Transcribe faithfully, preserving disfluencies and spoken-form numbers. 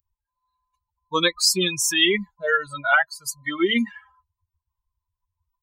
Linux C N C, there's an Axis G U I.